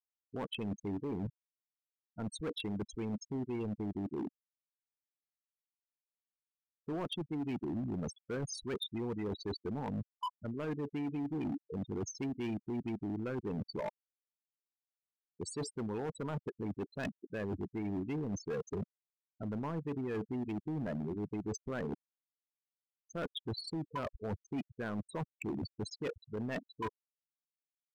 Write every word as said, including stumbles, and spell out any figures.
watching T V, and switching between T V and D V D. To watch a D V D, you must first switch the audio system on and load a D V D into the C D D V D loading slot. The system will automatically detect that there is a D V D inserted, and the My Video D V D menu will be displayed. Touch the Seek Up or Seek Down soft keys to skip to the next or